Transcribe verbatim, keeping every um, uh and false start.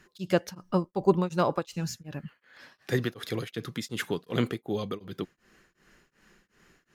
utíkat pokud možno opačným směrem. Teď by to chtělo ještě tu písničku od Olympiku a bylo by to